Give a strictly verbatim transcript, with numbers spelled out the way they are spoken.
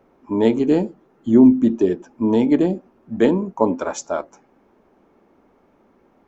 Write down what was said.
negre i un pitet negre ben contrastat.